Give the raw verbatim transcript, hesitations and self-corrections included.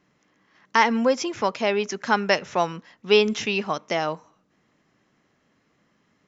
I am waiting for Carrie to come back from Rain three Hotel